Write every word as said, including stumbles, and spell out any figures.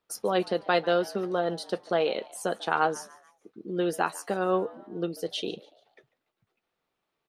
exploited by those who learned to play it, such as Luzzasco Luzzaschi.